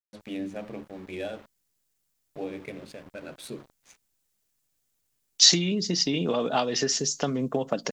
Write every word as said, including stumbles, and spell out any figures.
piensa a profundidad, puede que no sean tan absurdos. Sí, sí, sí. O a, a veces es también como falta